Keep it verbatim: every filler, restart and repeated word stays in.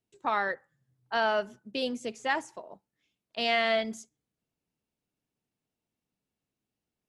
part of being successful. And